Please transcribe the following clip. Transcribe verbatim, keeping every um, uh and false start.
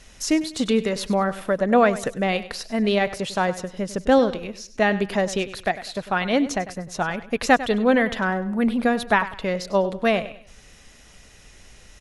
seems to do this more for the noise it makes and the exercise of his abilities than because he expects to find insects inside, except in wintertime when he goes back to his old way.